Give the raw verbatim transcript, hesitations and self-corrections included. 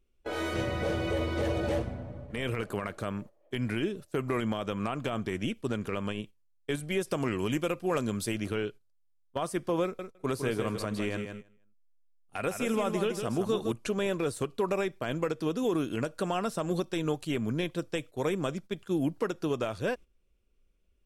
நேயர்களுக்கு வணக்கம். இன்று பிப்ரவரி மாதம் நான்காம் தேதி புதன்கிழமை. எஸ்பிஎஸ் தமிழ் ஒலிபரப்பு வழங்கும் செய்திகள். வாசிப்பவர் குலசேகரம் சஞ்சயன். அரசியல்வாதிகள் சமூக ஒற்றுமை என்ற சொற்றொடரை பயன்படுத்துவது ஒரு இணக்கமான சமூகத்தை நோக்கிய முன்னேற்றத்தை குறை மதிப்பிற்கு உட்படுத்துவதாக